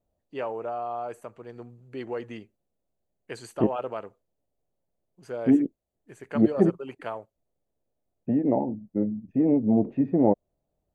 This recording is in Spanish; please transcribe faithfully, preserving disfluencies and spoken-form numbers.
y ahora están poniendo un B Y D. Eso está Sí, bárbaro. O sea, ese, sí, ese cambio va a ser delicado. sí, no, sí, muchísimo.